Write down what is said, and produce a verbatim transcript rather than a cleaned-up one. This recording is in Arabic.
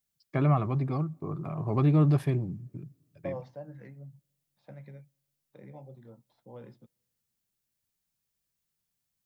اتكلم على بادي جارد ولا هو بادي جارد ده فيلم اه تقريبا؟ استنى تقريبا، استنى كده، تقريبا بودي جارد هو الاسم.